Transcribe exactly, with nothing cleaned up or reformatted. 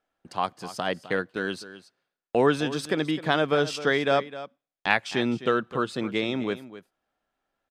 talk to side characters? Or is it just going to be kind of a straight up action third person game with